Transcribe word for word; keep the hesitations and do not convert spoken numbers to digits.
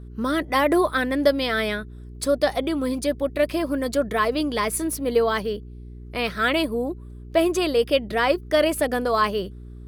मां ॾाढो आनंद में आहियां छो त अॼु मुंहिंजे पुट खे हुन जो ड्राइविंग लाइसेंस मिलियो आहे ऐं हाणे हू पंहिंजे लेखे ड्राइव करे सघंदो आहे।